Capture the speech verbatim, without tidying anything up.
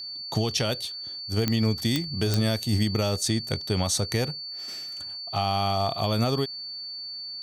kvočať dve minúty bez nejakých vibrácií, tak to je masaker. A, ale na druhej